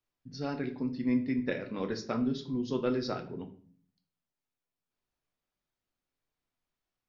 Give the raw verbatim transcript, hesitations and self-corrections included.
Colonizzare il continente interno, restando escluso dall'esagono.